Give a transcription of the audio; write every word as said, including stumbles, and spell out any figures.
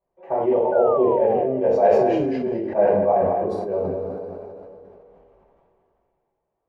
kann jedoch auch durch Änderungen der seismischen Geschwindigkeiten beeinflusst werden.